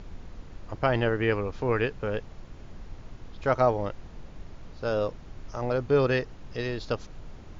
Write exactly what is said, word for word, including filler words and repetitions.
I'll probably never be able to afford it, but it's the truck I want. So I'm gonna build it. It is the